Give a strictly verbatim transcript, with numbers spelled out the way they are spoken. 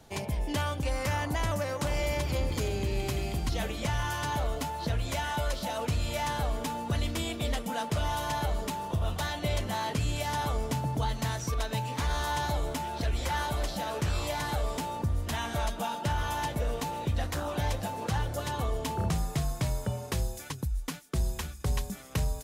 naongea na wewe. Shauri yao, shauri yao, shauri yao, kwani mimi nakula kwao, wapambane na hali yao, wanasema mengi hao. Shauri yao, shauri yao, na hapa bado itakula, itakula kwao.